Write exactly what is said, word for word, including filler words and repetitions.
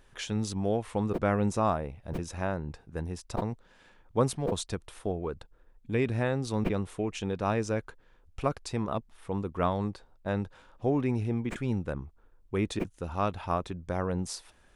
actions more from the Baron's eye and his hand than his tongue, once more stepped forward, laid hands on the unfortunate Isaac, plucked him up from the ground, and, holding him between them, waited the hard-hearted Baron's